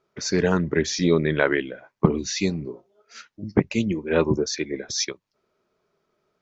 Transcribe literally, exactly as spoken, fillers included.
Ejercerán presión en la vela, produciendo un pequeño grado de aceleración.